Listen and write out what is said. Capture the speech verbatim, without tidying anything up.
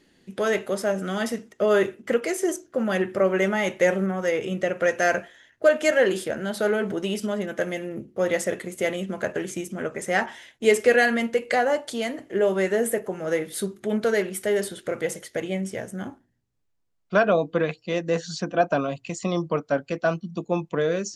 tipo de cosas, ¿no? Ese, o, creo que ese es como el problema eterno de interpretar cualquier religión, no solo el budismo, sino también podría ser cristianismo, catolicismo, lo que sea, y es que realmente cada quien lo ve desde como de su punto de vista y de sus propias experiencias, ¿no? Claro, pero es que de eso se trata, ¿no? Es que sin importar qué tanto tú compruebes,